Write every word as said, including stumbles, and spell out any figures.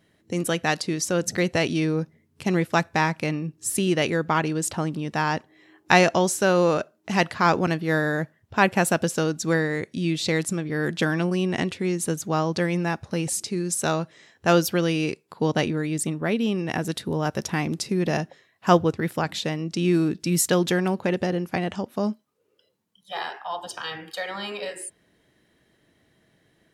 things like that too. So it's great that you can reflect back and see that your body was telling you that. I also had caught one of your podcast episodes where you shared some of your journaling entries as well during that place too. So that was really cool that you were using writing as a tool at the time too to help with reflection. Do you do you still journal quite a bit and find it helpful? Yeah, all the time. Journaling is